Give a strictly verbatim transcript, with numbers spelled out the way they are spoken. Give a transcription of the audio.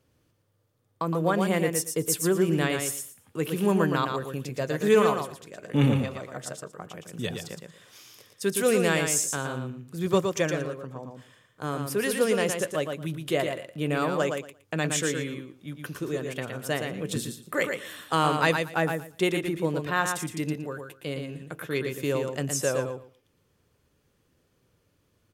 on the on one, one hand, hand it's, it's it's really nice, like, like even when we're not working together, because we don't always work together. Mm-hmm. We have like our separate projects and yeah. things too. So it's really nice because we both generally work from home. Um, so it is really nice that like we get it, you know, like, and I'm sure you you completely understand what I'm saying, which is just great. Um, I've I've dated people in the past who didn't work in a creative field, and so